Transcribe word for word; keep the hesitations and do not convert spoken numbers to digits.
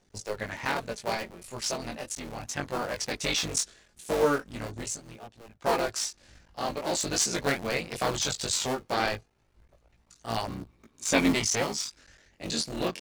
they're going to have. That's why if we're selling on Etsy, we want to temper our expectations for, you know, recently uploaded products. Um, but also, this is a great way, if I was just to sort by um, seven-day sales and just look